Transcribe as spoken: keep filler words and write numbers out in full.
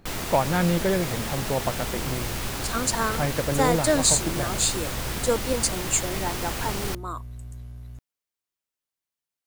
ก่อนหน้านี้ก็ยังเห็นทำตัวปกติดี常常在正史描写就变成全然的叛逆帽